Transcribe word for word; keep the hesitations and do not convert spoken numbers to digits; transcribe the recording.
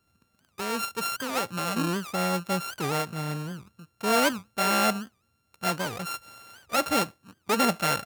Where's the Stuart man? Where's the Stuart man? Good, bad, fabulous. Okay, we're gonna fight.